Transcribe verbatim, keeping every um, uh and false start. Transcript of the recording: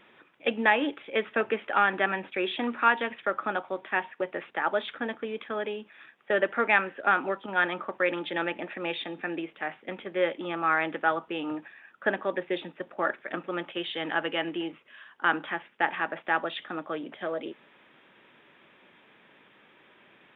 Ignite is focused on demonstration projects for clinical tests with established clinical utility. So the program's um, working on incorporating genomic information from these tests into the E M R and developing clinical decision support for implementation of, again, these um, tests that have established clinical utility.